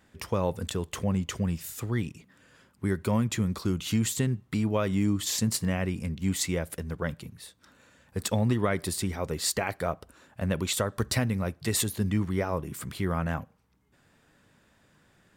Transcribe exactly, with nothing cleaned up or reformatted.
twelve until twenty twenty-three. We are going to include Houston, B Y U, Cincinnati, and U C F in the rankings. It's only right to see how they stack up and that we start pretending like this is the new reality from here on out.